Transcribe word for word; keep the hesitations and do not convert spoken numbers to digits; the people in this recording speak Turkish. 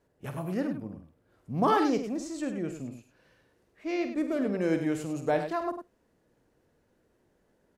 Yapabilirim bunu. Maliyetini siz ödüyorsunuz. He, bir bölümünü ödüyorsunuz belki ama